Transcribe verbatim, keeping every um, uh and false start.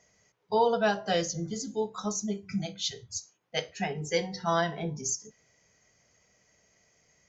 all about those invisible cosmic connections that transcend time and distance.